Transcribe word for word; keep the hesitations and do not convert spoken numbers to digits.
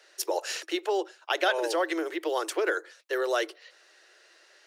People, I got oh. into this argument with people on Twitter. They were like,